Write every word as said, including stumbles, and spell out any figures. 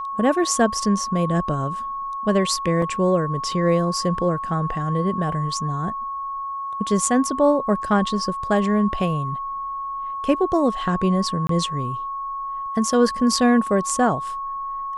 Whatever substance made up of, whether spiritual or material, simple or compounded, it matters not, which is sensible or conscious of pleasure and pain, capable of happiness or misery, and so is concerned for itself,